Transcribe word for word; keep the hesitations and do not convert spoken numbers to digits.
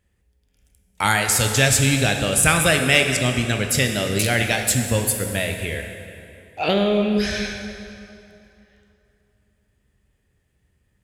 All right, so Jess, who you got though? It sounds like Meg is gonna be number ten though. You already got two votes for Meg here. Um.